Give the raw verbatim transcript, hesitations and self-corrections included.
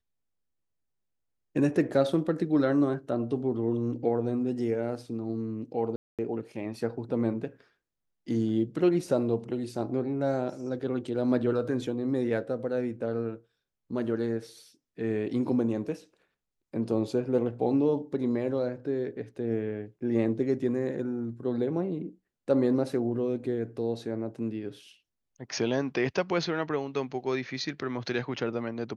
En este caso en particular no es tanto por un orden de llegada, sino un orden de urgencia justamente. Y priorizando, priorizando la, la que requiera mayor atención inmediata para evitar mayores eh, inconvenientes. Entonces le respondo primero a este, este cliente que tiene el problema y también me aseguro de que todos sean atendidos. Excelente. Esta puede ser una pregunta un poco difícil, pero me gustaría escuchar también de tu